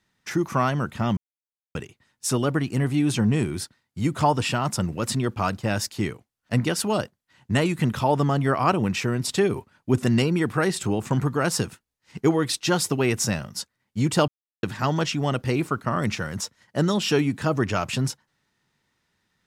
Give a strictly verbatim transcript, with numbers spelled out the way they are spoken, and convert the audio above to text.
True crime or comedy, celebrity interviews or news, you call the shots on what's in your podcast queue. And guess what? Now you can call them on your auto insurance too with the Name Your Price tool from Progressive. It works just the way it sounds. You tell Progressive how much you want to pay for car insurance, and they'll show you coverage options